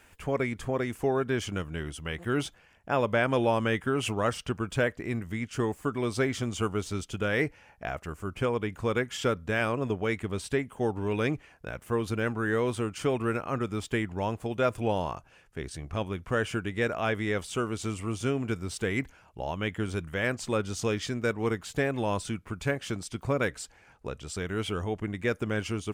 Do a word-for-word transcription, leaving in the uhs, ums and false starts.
twenty twenty-four edition of Newsmakers. Alabama lawmakers rushed to protect in vitro fertilization services today after fertility clinics shut down in the wake of a state court ruling that frozen embryos are children under the state wrongful death law. Facing public pressure to get I V F services resumed in the state, lawmakers advanced legislation that would extend lawsuit protections to clinics. Legislators are hoping to get the measures